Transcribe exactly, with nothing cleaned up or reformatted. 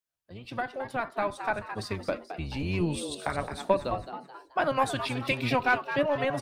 A gente vai contratar os caras que você vai pedir, os caras os fodão. Mas no nosso time tem que jogar pelo menos